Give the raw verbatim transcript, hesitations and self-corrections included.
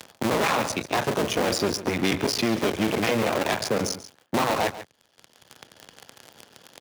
morality, ethical choices, the, the pursuit of eudaimonia or excellence, moral